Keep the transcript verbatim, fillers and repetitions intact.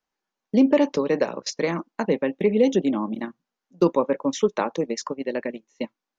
L'imperatore d'Austria aveva il privilegio di nomina, dopo aver consultato i vescovi della Galizia.